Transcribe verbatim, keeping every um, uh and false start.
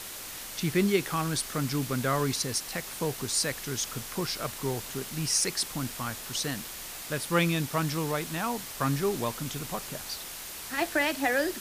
Chief India economist Pranjul Bhandari says tech-focused sectors could push up growth to at least six point five percent. Let's bring in Pranjul right now. Pranjul, welcome to the podcast. Hi, Fred, Harold.